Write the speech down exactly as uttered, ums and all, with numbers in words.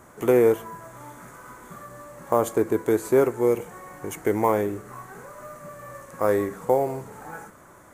player, H T T P server, deci pe my ai home,